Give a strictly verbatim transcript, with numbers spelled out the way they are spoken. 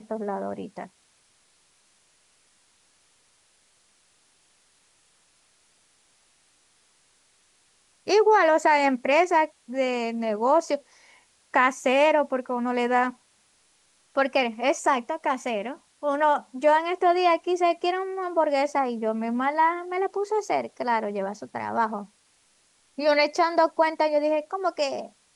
estos lados ahorita. Igual, o sea, de empresa, de negocio, casero, porque uno le da, porque exacto, casero. Uno, yo en estos días quise, quiero una hamburguesa y yo misma la, me la puse a hacer, claro, lleva su trabajo. Y uno echando cuenta, yo dije, como que